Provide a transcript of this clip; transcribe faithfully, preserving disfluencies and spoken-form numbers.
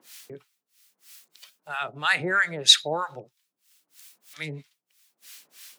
Uh, my hearing is horrible. I mean,